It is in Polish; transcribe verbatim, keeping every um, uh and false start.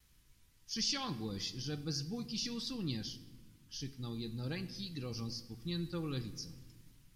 Przysiągłeś, że bez bójki się usuniesz! Krzyknął jednoręki, grożąc spuchniętą lewicą.